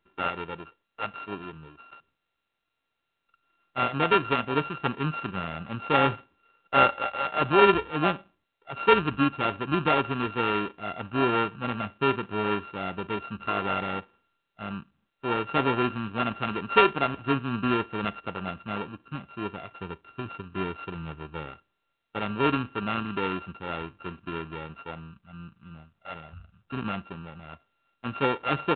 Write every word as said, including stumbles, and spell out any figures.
data that is absolutely amazing. Uh, another example, this is from Instagram, and so uh, I avoided, I won't, I saved the details, but New Belgium is a, a brewer, one of my favorite brewers. Uh, they're based in Colorado. Um, for several reasons. One, I'm trying to get in shape, but I'm drinking beer for the next couple of months. Now, what you can't see is actually a case of beer sitting over there. But I'm waiting for ninety days until I drink beer again, so I'm, I'm you know, I don't know, two months in right now. And so I still